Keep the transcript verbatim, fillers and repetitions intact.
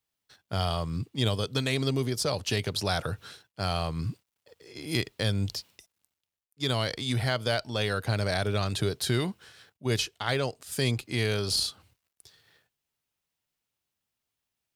Um, you know, the, the name of the movie itself, Jacob's Ladder. Um, and, you know, you have that layer kind of added onto it too, which I don't think is,